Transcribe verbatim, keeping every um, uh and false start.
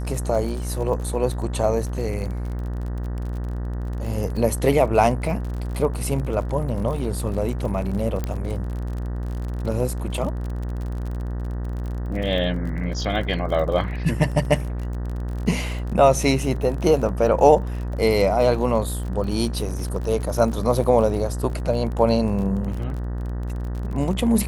que está ahí. Solo, solo he escuchado este eh, la estrella blanca. Creo que siempre la ponen, ¿no? Y el soldadito marinero también. ¿Las has escuchado? Eh, me suena que no, la verdad. No, sí, sí, te entiendo, pero o eh, hay algunos boliches, discotecas, antros, no sé cómo lo digas tú, que también ponen Ujú. mucha música